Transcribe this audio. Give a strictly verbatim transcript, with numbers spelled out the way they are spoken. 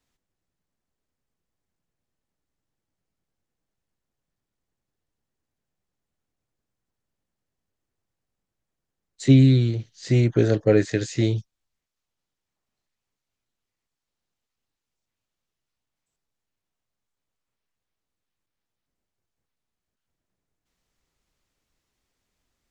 Sí, sí, pues al parecer sí.